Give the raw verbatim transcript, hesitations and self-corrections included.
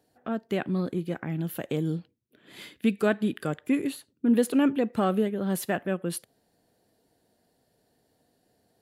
og er dermed ikke egnet for alle. Vi kan godt lide et godt gys, men hvis du nemt bliver påvirket og har svært ved at ryste